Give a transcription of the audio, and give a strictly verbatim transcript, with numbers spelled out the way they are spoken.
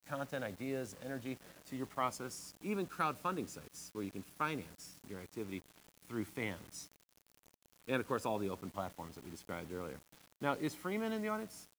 content, ideas, energy to your process, even crowdfunding sites where you can finance your activity through fans. And of course, all the open platforms that we described earlier. Now, is Freeman in the audience?